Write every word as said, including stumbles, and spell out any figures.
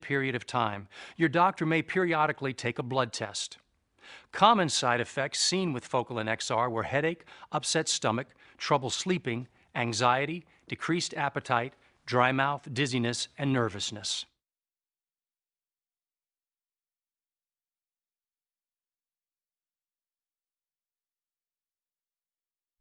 period of time. Your doctor may periodically take a blood test. Common side effects seen with Focalin X R were headache, upset stomach, trouble sleeping, anxiety, decreased appetite, dry mouth, dizziness, and nervousness.